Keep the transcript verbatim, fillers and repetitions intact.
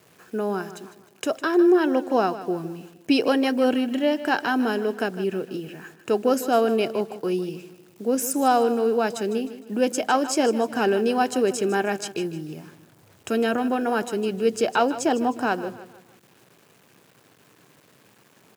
Nowacho, to an malo koa kuome. Pi onego ridre ka amalo kabiro ira. To Goswao ne ok oyie. Goswao nowacho ni dweche auchiel mokalo ni wacho weche marach e wiya. To Nyarombo nowacho ni dweche auchiel mokadho